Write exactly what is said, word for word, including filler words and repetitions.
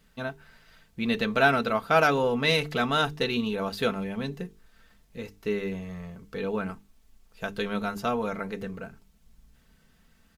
mañana. Vine temprano a trabajar, hago mezcla, mastering y grabación, obviamente. Este, pero bueno, ya estoy medio cansado porque arranqué temprano.